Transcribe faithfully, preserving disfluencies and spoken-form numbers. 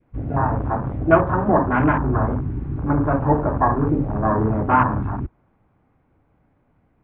ได้ครับแล้วทั้งหมดนั้นนะคุณไหมมันกระทบกับความรู้สึกของเรายังไงบ้างครับ